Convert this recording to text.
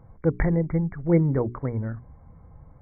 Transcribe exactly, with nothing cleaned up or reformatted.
The Penitent Window Cleaner.